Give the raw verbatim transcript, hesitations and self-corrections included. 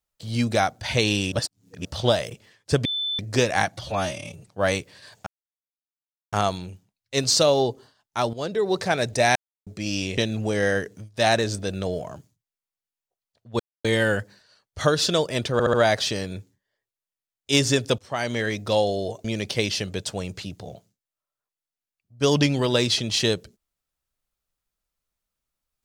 you got paid to play, to be good at playing, right? Um, and so I wonder what kind of dad would be in where that is the norm, where personal interaction isn't the primary goal, communication between people. Building relationship